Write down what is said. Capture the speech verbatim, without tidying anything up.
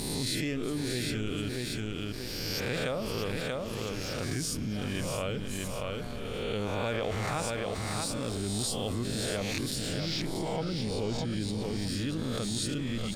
spielen irgendwelche, irgendwelche Stecher oder Stecher oder Gitarristen in dem Fall, in dem Fall, äh, weil wir auch einen Hass, weil wir auch einen Hassen, also wir mussten auch wirklich, wir haben wirklich hingeschickt bekommen, die Leute, die wir so organisieren, und dann mussten wir die